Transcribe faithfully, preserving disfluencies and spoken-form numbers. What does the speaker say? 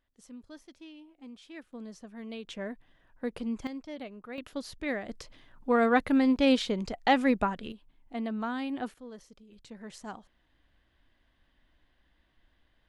The simplicity and cheerfulness of her nature, her contented and grateful spirit, were a recommendation to everybody, and a mine of felicity to herself.